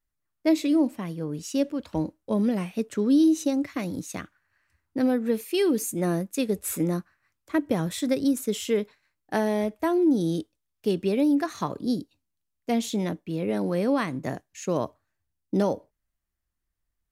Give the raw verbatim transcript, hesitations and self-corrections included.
但是用法有一些不同，我们来逐一先看一下。那么 refuse 呢，这个词呢，它表示的意思是，呃，当你给别人一个好意，但是呢，别人委婉的说 no。